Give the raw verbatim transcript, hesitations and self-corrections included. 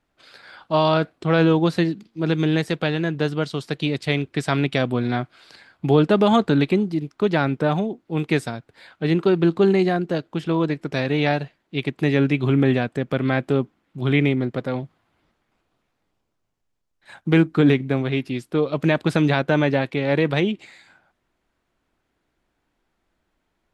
और थोड़ा लोगों से मतलब मिलने से पहले ना दस बार सोचता कि अच्छा इनके सामने क्या बोलना। बोलता बहुत लेकिन जिनको जानता हूँ उनके साथ, और जिनको बिल्कुल नहीं जानता कुछ लोगों को देखता था, अरे यार ये कितने जल्दी घुल मिल जाते हैं, पर मैं तो घुल ही नहीं मिल पाता हूँ। बिल्कुल एकदम वही चीज़, तो अपने आप को समझाता मैं जाके, अरे भाई।